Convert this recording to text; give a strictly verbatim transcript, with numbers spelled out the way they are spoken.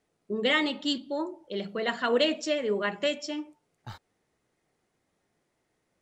un gran equipo en la Escuela Jauretche de Ugarteche.